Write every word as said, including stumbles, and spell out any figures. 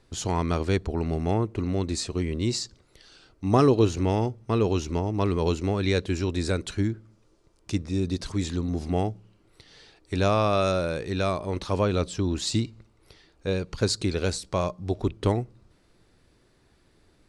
sont à merveille pour le moment, tout le monde ils se réunissent. Malheureusement, malheureusement, malheureusement, il y a toujours des intrus qui dé détruisent le mouvement. Et là, et là on travaille là-dessus aussi. Euh, presque il ne reste pas beaucoup de temps.